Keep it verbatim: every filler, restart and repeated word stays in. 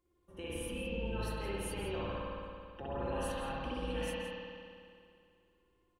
Designios del Señor, por las familias